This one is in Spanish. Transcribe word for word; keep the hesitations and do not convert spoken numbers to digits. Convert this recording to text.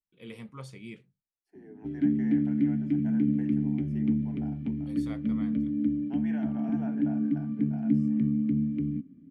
el ejemplo a seguir. Sí, uno tiene que prácticamente sacar el pecho, como decimos, por la, por la... Exactamente. No, mira, hablaba de la, de la, de la, de las,